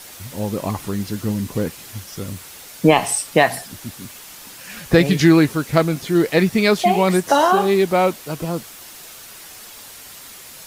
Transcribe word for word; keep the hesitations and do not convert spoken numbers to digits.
all the offerings are going quick. So yes, yes. Thank Great. you, Julie, for coming through. Anything else Thanks, you wanted to Bob. say about about